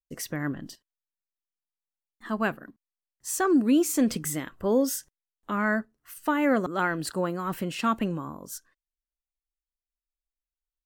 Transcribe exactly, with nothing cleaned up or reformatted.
experiment. However, some recent examples are fire alarms going off in shopping malls,